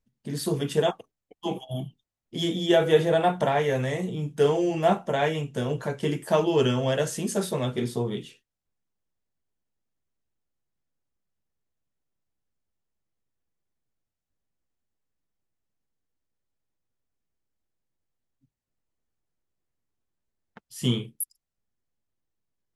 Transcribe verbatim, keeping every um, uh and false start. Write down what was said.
Aquele sorvete era muito bom. E, e a viagem era na praia, né? Então, na praia, então, com aquele calorão, era sensacional aquele sorvete. Sim.